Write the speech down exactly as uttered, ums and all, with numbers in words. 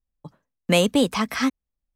没被他看。